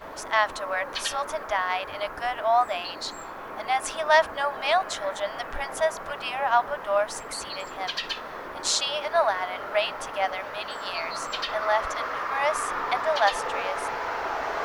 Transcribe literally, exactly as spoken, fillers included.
Afterward, the Sultan died in a good old age, and as he left no male children, the Princess Buddir al-Buddoor succeeded him, and she and Aladdin reigned together many years and left a numerous and illustrious